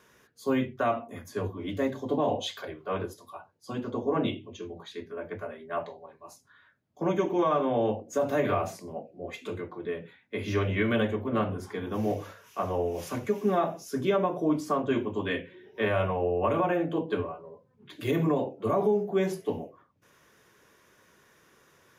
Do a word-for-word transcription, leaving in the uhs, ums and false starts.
そういった強く言いたい言葉をしっかり歌うですとか、そういったところにご注目していただけたらいいなと思います。この曲はあの、ザ・タイガースのもうヒット曲で、非常に有名な曲なんですけれども、あの、作曲が杉山浩一さんということで、えー、あの、我々にとってはあの、ゲームのドラゴンクエストの